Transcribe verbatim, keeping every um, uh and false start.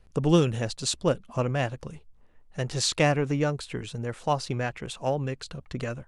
The balloon has to split automatically, and to scatter the youngsters and their flossy mattress all mixed up together.